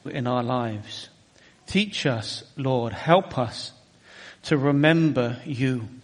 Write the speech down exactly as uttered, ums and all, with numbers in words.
in our lives. Teach us, Lord, help us to remember you.